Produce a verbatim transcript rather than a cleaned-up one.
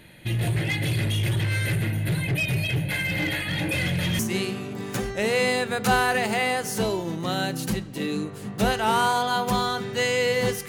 See, everybody has so much to do, but all I want this